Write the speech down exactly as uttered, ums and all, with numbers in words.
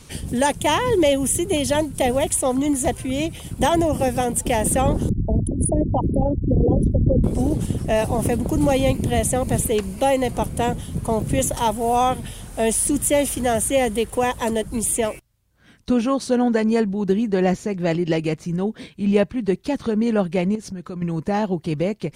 locales, mais aussi des gens de l'Outaouais qui sont venus nous appuyer dans nos revendications. On trouve ça important, puis on lâche pas de bout. Euh, on fait beaucoup de moyens de pression parce que c'est bien important qu'on puisse avoir un soutien financier adéquat à notre mission. Toujours selon Daniel Baudry de la S E C Vallée de la Gatineau, il y a plus de quatre mille organismes communautaires au Québec